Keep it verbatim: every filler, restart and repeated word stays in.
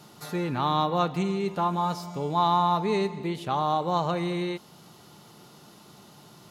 स्विनावधीतमस्तु मा विद्विषावहै।